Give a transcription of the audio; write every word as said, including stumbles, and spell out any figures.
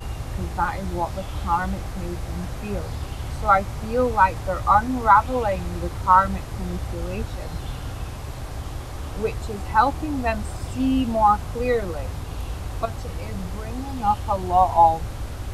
because that is what the karmic made them feel. So I feel like they're unraveling the karmic manipulation, which is helping them see more clearly, but it is bringing up a lot of